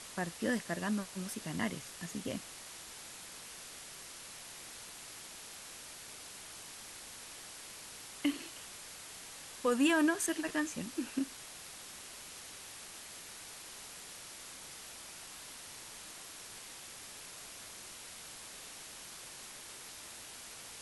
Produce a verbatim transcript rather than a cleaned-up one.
partió descargando música en Ares, así que... podía o no ser la canción.